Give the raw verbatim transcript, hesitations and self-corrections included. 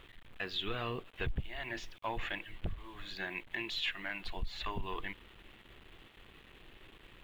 As well, the pianist often improves an instrumental solo